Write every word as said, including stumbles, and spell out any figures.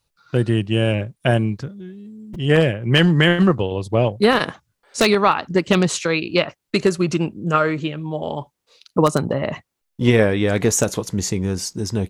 They did, yeah. And, yeah, mem- memorable as well. Yeah. So you're right, the chemistry, yeah, because we didn't know him or it wasn't there. Yeah, yeah, I guess that's what's missing. There's there's no